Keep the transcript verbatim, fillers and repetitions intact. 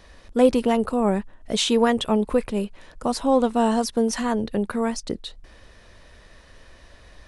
Lady Glencora, as she went on quickly, got hold of her husband's hand and caressed it.